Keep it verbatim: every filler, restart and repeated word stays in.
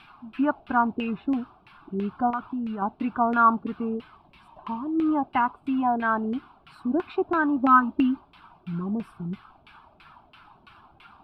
दिव्यप्रान्तेषु एकाकी यात्रिकाणां कृते स्थानीय टैक्सी यानानि सुरक्षितानि वा इति मम सन्देहः।